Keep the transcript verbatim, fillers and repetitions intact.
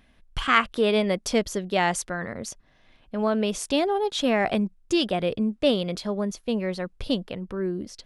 pack it in the tips of gas burners, and one may stand on a chair and dig at it in vain until one's fingers are pink and bruised.